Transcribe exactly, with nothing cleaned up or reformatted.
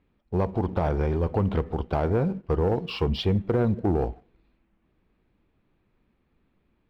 La portada i la contraportada, però, són sempre en color.